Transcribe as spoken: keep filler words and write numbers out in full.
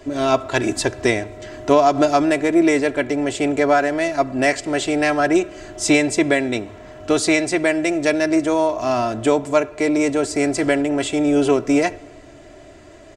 आप ख़रीद सकते हैं। तो अब हमने करी लेज़र कटिंग मशीन के बारे में। अब नेक्स्ट मशीन है हमारी सीएनसी बेंडिंग। तो सीएनसी बेंडिंग जनरली जो जॉब वर्क के लिए जो सीएनसी बेंडिंग मशीन यूज़ होती है